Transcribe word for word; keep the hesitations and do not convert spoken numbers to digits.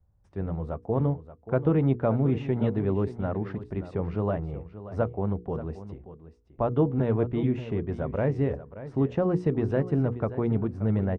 закону, который никому еще не довелось нарушить при всем желании, закону подлости. Подобное вопиющее безобразие случалось обязательно в какой-нибудь знаменательный